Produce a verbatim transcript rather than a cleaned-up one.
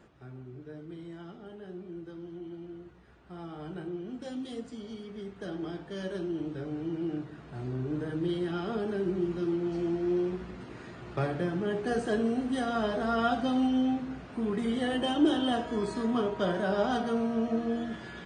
అందమే ఆనందం ఆనందమే జీవిత మకరందం అందమే ఆనందం పడమట సంధ్యారాగం కుడి ఎడమల కుసుమ పరాగం